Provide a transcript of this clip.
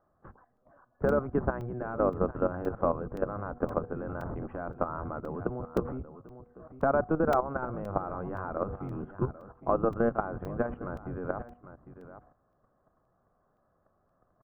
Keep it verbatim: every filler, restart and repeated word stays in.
ترافیک سنگین در آزادراه ثابت تهران حد فاصله نسیم شهر تا احمدآباد مصطفی، تردد روان در محورهای هراس، فیروزکوه، آزادراه قزوین، دشت مسیر رفت